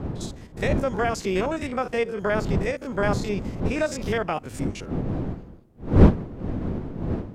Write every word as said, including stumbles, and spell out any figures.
Dave Dombrowski, the only thing about Dave Dombrowski, Dave Dombrowski, he doesn't care about the future.